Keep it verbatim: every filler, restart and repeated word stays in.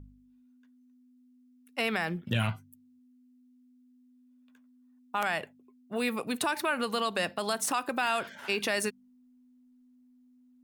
Amen. Yeah. All right. We've we've talked about it a little bit, but let's talk about H I's